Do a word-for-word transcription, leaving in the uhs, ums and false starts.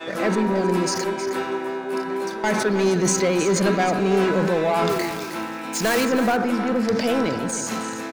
for everyone in this country. That's why for me, this day isn't about me or Barack. It's not even about these beautiful paintings.